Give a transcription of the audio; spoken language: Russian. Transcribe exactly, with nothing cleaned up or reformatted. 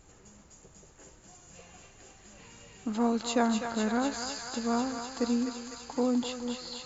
волчанка раз два три кончилась